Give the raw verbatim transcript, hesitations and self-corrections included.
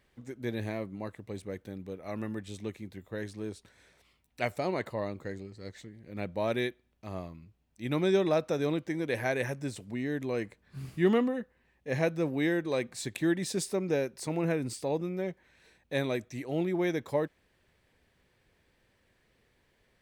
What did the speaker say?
They didn't have Marketplace back then, but I remember just looking through Craigslist. I found my car on Craigslist, actually, and I bought it. Um, you know, me dio lata. The only thing that it had, it had this weird, like, you remember? It had the weird, like, security system that someone had installed in there. And, like, the only way the car